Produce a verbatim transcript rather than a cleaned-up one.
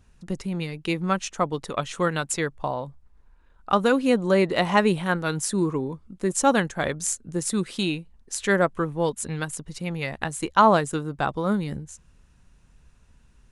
Mesopotamia gave much trouble to Ashur-natsir-pal. Although he had laid a heavy hand on Suru, the southern tribes, the Suhi, stirred up revolts in Mesopotamia as the allies of the Babylonians.